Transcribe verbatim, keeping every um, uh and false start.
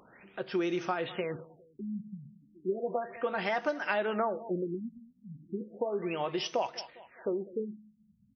a two eighty-five cents. What that's going to happen, I don't know. In the meantime, keep closing all the stocks. So